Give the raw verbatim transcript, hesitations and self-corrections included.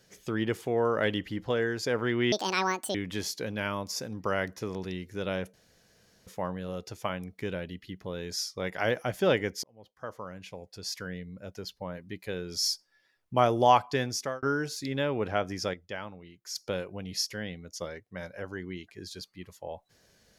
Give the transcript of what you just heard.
three to four I D P players every week, and I want to just announce and brag to the league that I have a formula to find good I D P plays. Like I, I feel like it's almost preferential to stream at this point because my locked in starters, you know, would have these like down weeks, but when you stream, it's like, man, every week is just beautiful.